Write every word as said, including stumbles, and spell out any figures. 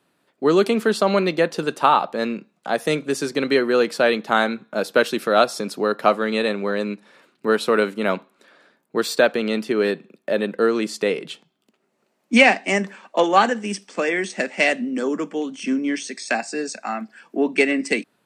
We're looking for someone to get to the top, and I think this is going to be a really exciting time, especially for us since we're covering it and we're in, we're sort of, you know, we're stepping into it at an early stage. Yeah, and a lot of these players have had notable junior successes. Um, we'll get into